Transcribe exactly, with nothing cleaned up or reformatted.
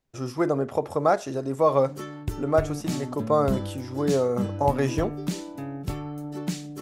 Je jouais dans mes propres matchs et j'allais voir euh, le match aussi de mes copains euh, qui jouaient euh, en région.